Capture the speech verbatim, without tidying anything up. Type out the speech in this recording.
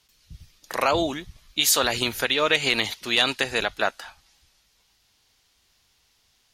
Raúl hizo las inferiores en Estudiantes de La Plata.